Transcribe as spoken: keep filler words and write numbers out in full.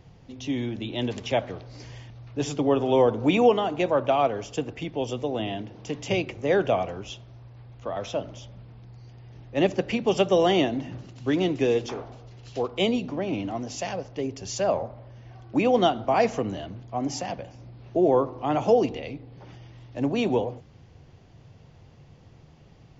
to the end of the chapter. This is the word of the Lord. We will not give our daughters to the peoples of the land to take their daughters for our sons. And if the peoples of the land bring in goods or, or any grain on the Sabbath day to sell, we will not buy from them on the Sabbath or on a holy day, and we will